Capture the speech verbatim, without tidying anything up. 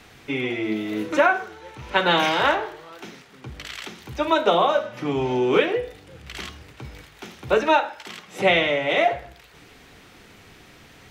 시작! 하나, 좀만 더, 둘, 마지막 셋.